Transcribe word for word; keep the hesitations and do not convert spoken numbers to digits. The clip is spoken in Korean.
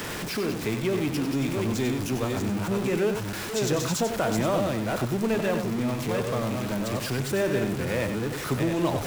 수출 대기업 위주의 경제 구조가 갖는 한계를 지적하셨다면 그 부분에 대한 분명한 개혁 방안을 제출했어야 되는데 그 부분은